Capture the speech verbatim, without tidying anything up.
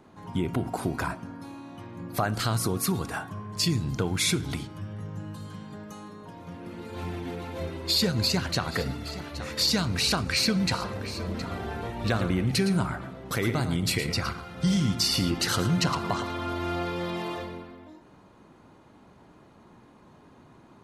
也不枯干，凡他所做的尽都顺利。向下扎根，向上生长，让林真儿陪伴您全家一起成长吧。